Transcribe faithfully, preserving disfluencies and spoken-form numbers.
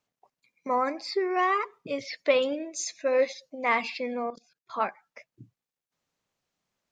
Montserrat is Spain's first national park.